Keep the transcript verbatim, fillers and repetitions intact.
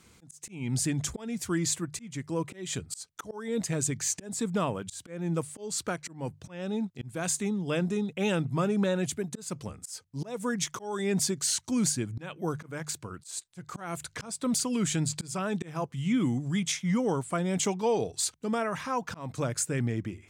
teams in twenty-three strategic locations. Corient has extensive knowledge spanning the full spectrum of planning, investing, lending, and money management disciplines. Leverage Corient's exclusive network of experts to craft custom solutions designed to help you reach your financial goals, no matter how complex they may be.